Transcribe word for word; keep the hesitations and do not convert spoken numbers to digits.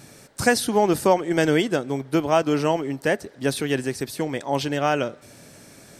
très souvent de forme humanoïde, donc deux bras, deux jambes, une tête. Bien sûr, il y a des exceptions, mais en général,